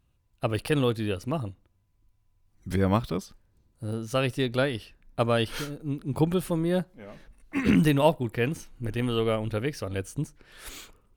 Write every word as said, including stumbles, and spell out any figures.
Aber ich kenne Leute, die das machen. Wer macht das? Das sage ich dir gleich. Aber ich, ein Kumpel von mir, ja. den du auch gut kennst, mit dem wir sogar unterwegs waren letztens,